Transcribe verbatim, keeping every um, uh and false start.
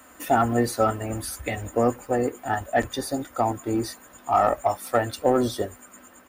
Family surnames in Berkeley and adjacent counties are of French origin.